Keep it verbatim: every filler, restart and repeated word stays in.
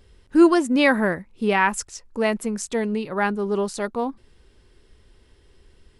"Who was near her?" he asked, glancing sternly around the little circle.